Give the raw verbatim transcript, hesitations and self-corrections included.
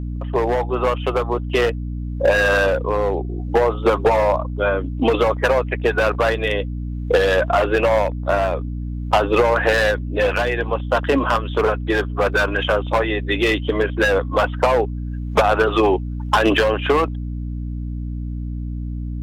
واگذار شده بود که باز با مذاکرات که در بین از اینا از راه غیر مستقیم هم صورت گرفت و در نشست‌های دیگه‌ای که مثل مسکو بعد از او انجام شد،